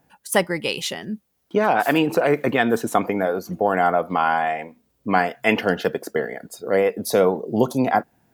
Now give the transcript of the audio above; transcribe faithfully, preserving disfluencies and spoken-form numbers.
segregation? Yeah, I mean, so I, again, this is something that was born out of my my internship experience, right? And so looking at